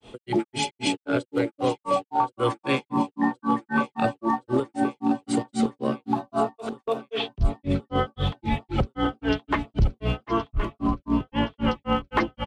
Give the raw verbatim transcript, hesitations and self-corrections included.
for the appreciation aspect of the fame. I was looking so so far.